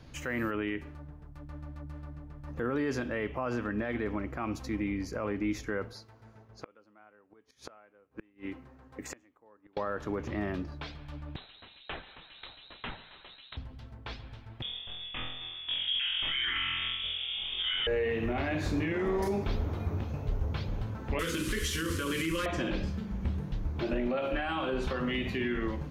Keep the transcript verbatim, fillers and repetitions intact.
strain relief. There really isn't a positive or negative when it comes to these L E D strips, so it doesn't matter which side of the extension cord you wire to which end. A nice new fluorescent fixture with L E D lights in it. The thing left now is for me to